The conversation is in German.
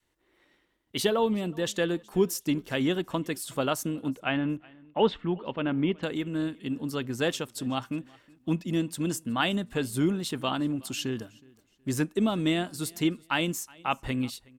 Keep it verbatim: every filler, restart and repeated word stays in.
Ich erlaube mir an der Stelle kurz den Karrierekontext zu verlassen und einen Ausflug auf einer Metaebene in unserer Gesellschaft zu machen und Ihnen zumindest meine persönliche Wahrnehmung zu schildern. Wir sind immer mehr System eins abhängig